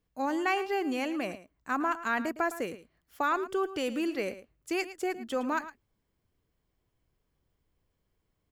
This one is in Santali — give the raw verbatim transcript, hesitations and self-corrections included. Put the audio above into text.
ᱚᱱᱞᱟᱭᱤᱱ ᱨᱮ ᱧᱮᱞ ᱢᱮ ᱟᱢᱟᱜ ᱟᱰᱮᱯᱟᱥᱮ ᱯᱷᱟᱨᱢ ᱴᱩ ᱴᱮᱵᱤᱞ ᱨᱮ ᱪᱮᱫ ᱪᱮᱫ ᱡᱚᱢᱟᱜ